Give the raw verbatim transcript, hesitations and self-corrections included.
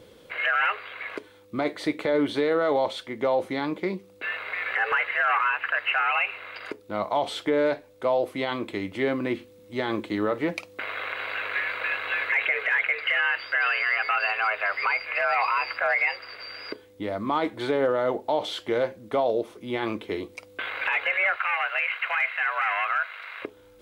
Zero. Mexico zero, Oscar Golf Yankee. Uh, Mike zero, Oscar Charlie. No, Oscar Golf Yankee, Germany Yankee, Roger. I can I can just barely hear you about that noise there. Mike zero, Oscar again. Yeah, Mike zero, Oscar Golf Yankee.